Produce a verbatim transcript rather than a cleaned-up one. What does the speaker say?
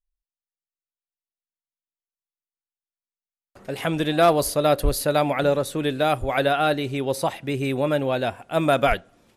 الحمد لله والصلاة والسلام على رسول الله وعلى آله وصحبه ومن والاه. أما بعد.